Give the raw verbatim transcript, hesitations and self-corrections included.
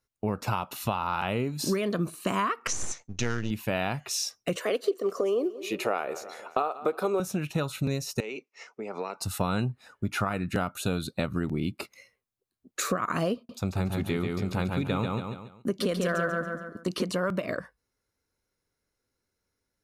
or top fives. Random facts. Dirty facts. I try to keep them clean. She tries. Uh, but come listen to Tales from the Estate. We have lots of fun. We try to drop shows every week. Try. Sometimes, sometimes we do. do. Sometimes, sometimes we don't. don't. The kids, the kids are, are the kids are a bear.